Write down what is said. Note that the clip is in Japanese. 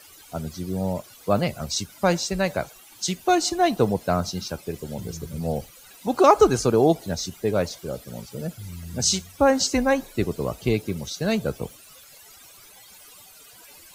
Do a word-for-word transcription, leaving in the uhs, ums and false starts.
あの自分はね、あの失敗してないから、失敗してないと思って安心しちゃってると思うんですけども、僕は後でそれ大きなしっぺ返しだと思うんですよね。失敗してないっていうことは経験もしてないんだと。